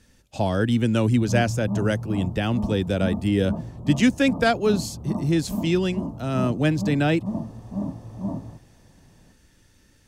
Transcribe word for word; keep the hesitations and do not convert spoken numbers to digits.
hard, even though he was asked that directly and downplayed that idea. Did you think that was his feeling uh, Wednesday night?